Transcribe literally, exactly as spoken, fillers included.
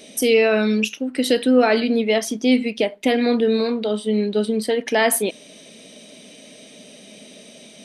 C'est, euh, je trouve que surtout à l'université, vu qu'il y a tellement de monde dans une, dans une seule classe, et